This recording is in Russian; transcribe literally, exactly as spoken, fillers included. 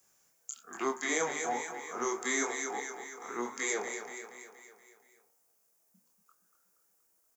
Любимку, любимку, любимку.